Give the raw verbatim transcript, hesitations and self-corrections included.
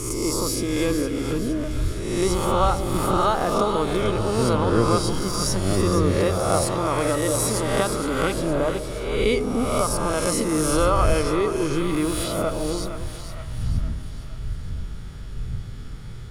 son single éponyme. Mais il faudra, il faudra attendre deux mille onze avant de voir son titre s'acquitter de nos têtes parce qu'on a regardé la saison quatre de Breaking Bad et ou parce qu'on a passé des heures à jouer aux jeux vidéo FIFA onze.